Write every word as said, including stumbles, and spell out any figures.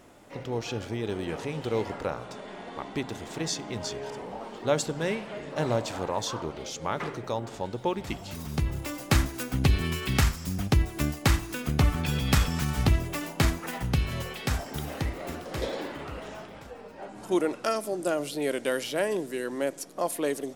kantoor serveren we je geen droge praat, maar pittige, frisse inzichten. Luister mee en laat je verrassen door de smakelijke kant van de politiek. Goedenavond, dames en heren. Daar zijn we weer met aflevering